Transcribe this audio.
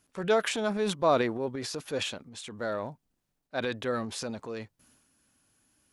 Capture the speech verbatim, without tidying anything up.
Production of his body will be sufficient, Mister Barrow, added Durham cynically.